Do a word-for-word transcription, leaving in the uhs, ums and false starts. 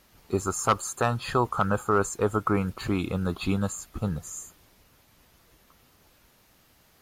is a substantial coniferous evergreen tree in the genus Pinus.